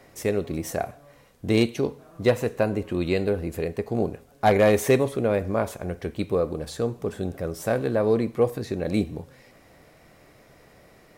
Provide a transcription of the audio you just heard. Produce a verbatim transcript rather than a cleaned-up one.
sean utilizadas. De hecho, ya se están distribuyendo en las diferentes comunas. Agradecemos una vez más a nuestro equipo de vacunación por su incansable labor y profesionalismo